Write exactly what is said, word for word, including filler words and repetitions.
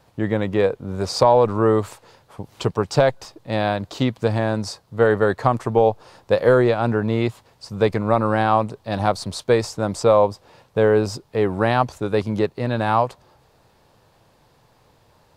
You're going to get the solid roof to protect and keep the hens very, very comfortable. The area underneath so they can run around and have some space to themselves. There is a ramp that they can get in and out.